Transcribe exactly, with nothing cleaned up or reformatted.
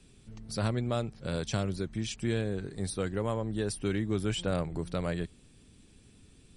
مثلا همین من چند روز پیش توی اینستاگرام هم, هم یه استوری گذاشتم، گفتم اگه